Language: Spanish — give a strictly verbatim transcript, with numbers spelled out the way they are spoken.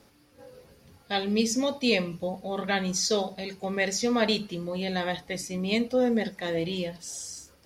Al mismo tiempo, organizó el comercio marítimo y el abastecimiento de mercaderías.